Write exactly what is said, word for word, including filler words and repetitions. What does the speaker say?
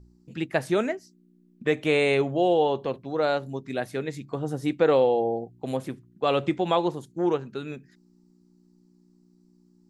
implicaciones de que hubo torturas, mutilaciones y cosas así, pero como si a lo tipo magos oscuros. Entonces